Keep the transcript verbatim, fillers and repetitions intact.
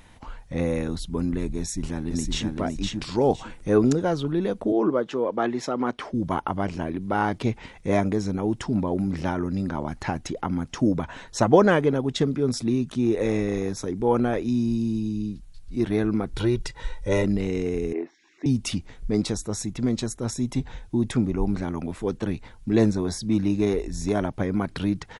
eh usibonileke sidlale nechipa idraw eh uncikazi ulile khulu batsho balisa amathuba abadlali bakhe eh angeze na uthumba umdlalo ningawathathi amathuba sabona ke na ku Champions League eh sayibona i i Real Madrid and eh City Manchester City Manchester City uthumbile umdlalo ngo four three umlenze wesibili ke ziya lapha eMadrid